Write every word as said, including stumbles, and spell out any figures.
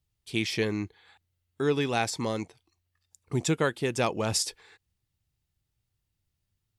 vacation early last month. We took our kids out west